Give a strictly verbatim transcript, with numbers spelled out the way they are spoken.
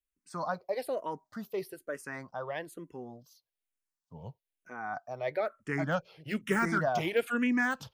so I, I guess I'll, I'll preface this by saying I ran some polls. Cool. Uh, and I got data. A, you gathered data. data for me, Matt?